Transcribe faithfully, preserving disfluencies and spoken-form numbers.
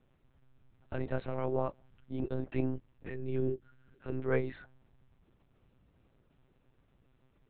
Anita Sarawak, Ying Eng Ting, and New Andres.